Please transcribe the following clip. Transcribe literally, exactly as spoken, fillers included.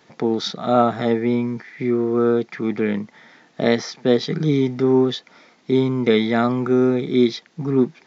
couples are having fewer children especially those in the younger age group